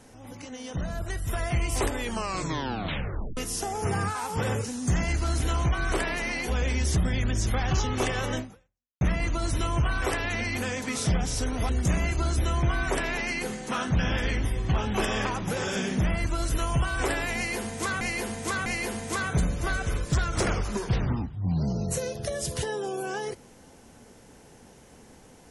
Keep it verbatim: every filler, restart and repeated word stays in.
Looking at your lovely face, screaming. It's so loud, but the neighbors know my name. Where you screaming, scratching, yelling. Neighbors know my name. They be stressing, what neighbors know my name. My name, my name. I bet the neighbors know my name. My name, my name, my, my, my, my. Take this pillow right.